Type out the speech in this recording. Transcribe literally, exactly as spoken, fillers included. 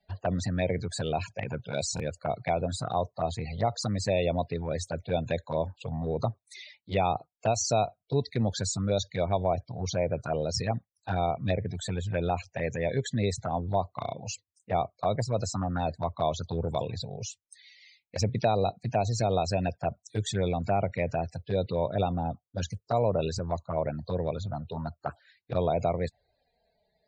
tämmöisiä merkityksen lähteitä työssä, jotka käytännössä auttaa siihen jaksamiseen ja motivoi sitä työntekoa sun muuta. Ja tässä tutkimuksessa myöskin on havaittu useita tällaisia ää, merkityksellisyyden lähteitä, ja yksi niistä on vakaus. Ja oikeastaan voitaisiin sanoa näin, että vakaus ja turvallisuus. Ja se pitää, pitää sisällään sen, että yksilölle on tärkeää, että työ tuo elämään myöskin taloudellisen vakauden ja turvallisuuden tunnetta, jolla ei tarvitse